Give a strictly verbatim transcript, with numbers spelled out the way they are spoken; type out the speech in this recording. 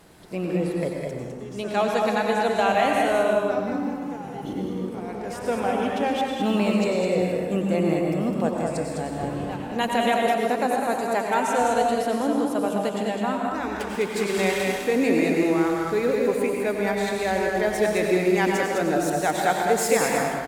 Din respect. Din cauza că n-aveți răbdare să... Dacă stăm aici... Nu merge internetul, nu poate să stai. N-ați avea posibilitatea să faceți acasă recensământul, să vă ajute cineva? Da, pe cine, pe nimeni nu am. Că eu, cu fiindcă mi-aș lucrează de dimineață până seara, de seara.